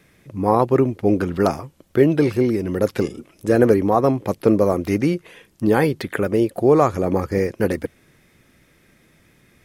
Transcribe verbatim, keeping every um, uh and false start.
மாபெரும் பொங்கல் விழா பெண்டல்கள் என்னும் இடத்தில் ஜனவரி மாதம் பத்தொன்பதாம் தேதி ஞாயிற்றுக்கிழமை கோலாகலமாக நடைபெறும்.